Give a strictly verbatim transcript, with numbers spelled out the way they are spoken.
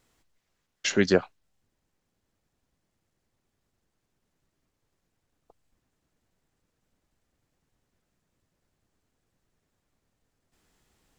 je veux dire.